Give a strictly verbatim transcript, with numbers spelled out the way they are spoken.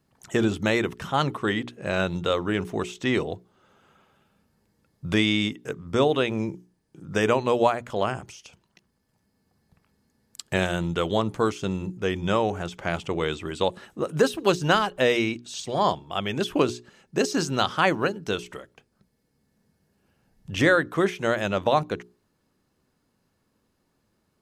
It is made of concrete and uh, reinforced steel. The building, they don't know why it collapsed. And uh, one person they know has passed away as a result. This was not a slum. I mean, this was this is in the high rent district. Jared Kushner and Ivanka